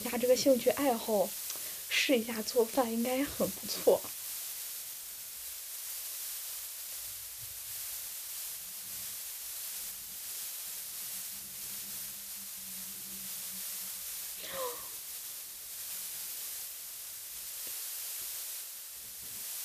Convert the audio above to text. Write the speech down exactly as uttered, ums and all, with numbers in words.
下这个兴趣爱好，试一下做饭应该很不错。